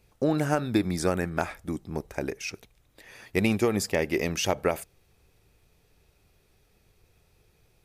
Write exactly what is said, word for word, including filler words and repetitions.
اون هم به میزان محدود مطلع شد. یعنی اینطور نیست که اگه امشب رفت